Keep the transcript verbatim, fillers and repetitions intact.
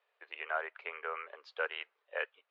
the United Kingdom and studied at